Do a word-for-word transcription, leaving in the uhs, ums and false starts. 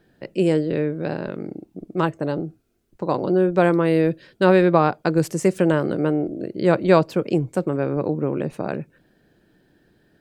är ju eh, marknaden på gång. Och nu börjar man ju, nu har vi bara augustisiffrorna ännu, men jag, jag tror inte att man behöver vara orolig för